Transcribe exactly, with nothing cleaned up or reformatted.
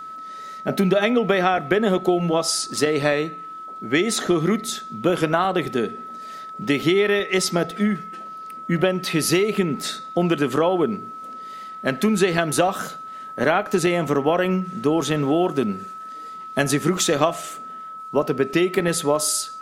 En toen de engel bij haar binnengekomen was, zei hij: wees gegroet, begenadigde. De Heere is met u. U bent gezegend onder de vrouwen. En toen zij hem zag, raakte zij in verwarring door zijn woorden. En zij vroeg zich af wat de betekenis was